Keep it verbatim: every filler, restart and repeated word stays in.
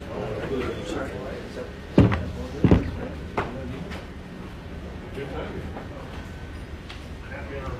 Good time.